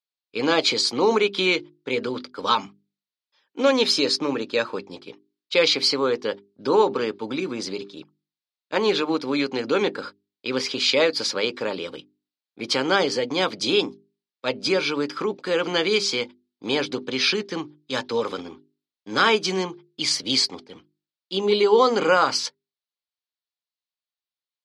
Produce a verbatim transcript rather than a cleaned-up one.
Иначе снумрики придут к вам. Но не все снумрики охотники. Чаще всего это добрые, пугливые зверьки. Они живут в уютных домиках и восхищаются своей королевой. Ведь она изо дня в день поддерживает хрупкое равновесие между пришитым и оторванным, найденным и свистнутым. И миллион раз